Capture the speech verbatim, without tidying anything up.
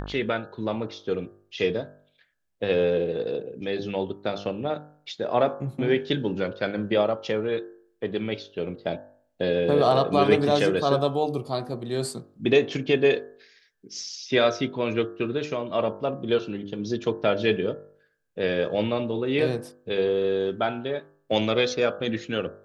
şeyi ben kullanmak istiyorum şeyde. Ee, mezun olduktan sonra işte Hı Arap hı. müvekkil bulacağım. Kendim bir Arap çevre edinmek istiyorum kendim. Tabii Ee, Araplarda müvekkil birazcık çevresi. parada boldur kanka, biliyorsun. Bir de Türkiye'de siyasi konjonktürde şu an Araplar biliyorsun ülkemizi çok tercih ediyor. Ee, ondan dolayı Evet. e, ben de onlara şey yapmayı düşünüyorum.